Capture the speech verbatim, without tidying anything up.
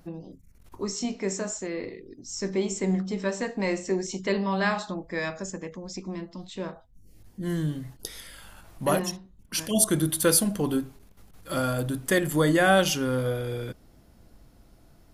Bon, aussi que ça, c'est, ce pays, c'est multifacette, mais c'est aussi tellement large, donc euh, après, ça dépend aussi combien de temps tu as. Hmm. Bah, je, Euh, je ouais. pense que de toute façon, pour de, euh, de tels voyages, euh,